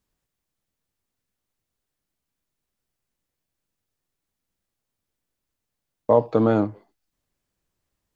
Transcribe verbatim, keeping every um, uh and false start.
طب تمام.